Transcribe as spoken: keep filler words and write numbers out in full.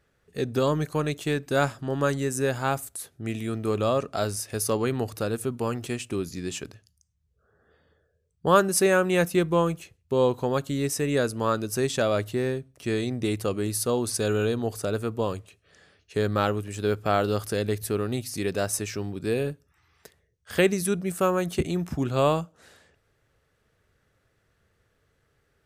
ادعا میکنه که ده ممیز هفت میلیون دلار از حسابهای مختلف بانکش دزدیده شده. مهندسای امنیتی بانک با کمک یه سری از مهندسای شبکه که این دیتابیس ها و سرورهای مختلف بانک که مربوط میشده به پرداخت الکترونیک زیر دستشون بوده، خیلی زود میفهمن که این پولها